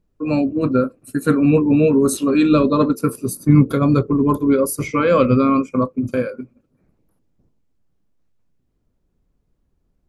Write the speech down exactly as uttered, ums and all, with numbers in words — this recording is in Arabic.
موجودة في في الأمور أمور، وإسرائيل لو ضربت في فلسطين والكلام ده كله برضه بيأثر شوية، ولا ده ملوش علاقة؟ متهيألي.